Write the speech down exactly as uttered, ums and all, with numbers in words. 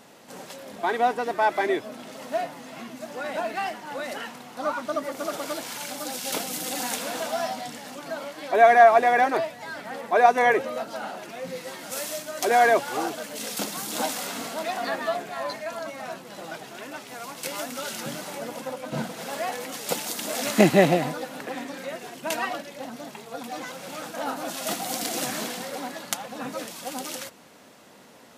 पानी भर चल पा पानी चलो चलो चलो चलो अलि अगाडि अलि अगाडि आउनु अलि अझ अगाडि अलि अगाडि आऊ